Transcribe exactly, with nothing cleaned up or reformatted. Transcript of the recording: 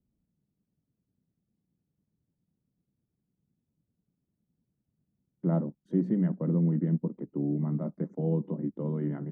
Claro, sí, sí, me acuerdo muy bien porque tú mandaste fotos y todo y a mí